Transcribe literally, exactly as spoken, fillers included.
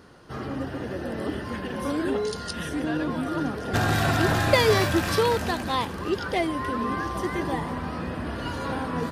いち体だけ超高い。いち体だけめっちゃ高い。